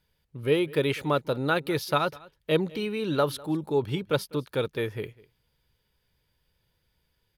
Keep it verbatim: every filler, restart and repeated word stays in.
वे करिश्मा तन्ना के साथ M T V love school को भी प्रस्तुत करते थे।